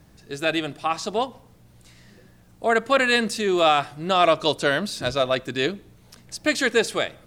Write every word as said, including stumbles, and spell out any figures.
Is that even possible? Or to put it into uh, nautical terms, as I like to do, let's picture it this way.